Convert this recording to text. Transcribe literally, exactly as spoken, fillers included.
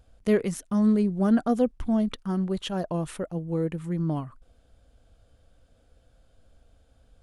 There is only one other point on which I offer a word of remark.